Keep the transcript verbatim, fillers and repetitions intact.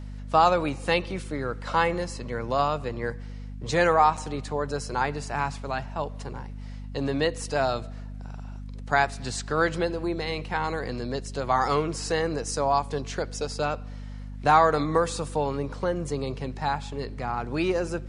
Father, we thank you for your kindness and your love and your generosity towards us, and I just ask for thy help tonight. In the midst of uh, perhaps discouragement that we may encounter, in the midst of our own sin that so often trips us up, thou art a merciful and cleansing and compassionate God. We as a